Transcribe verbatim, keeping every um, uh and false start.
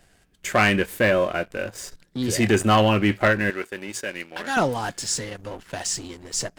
trying to fail at this because yeah. he does not want to be partnered with Anissa anymore. I got a lot to say about Fessy in this episode.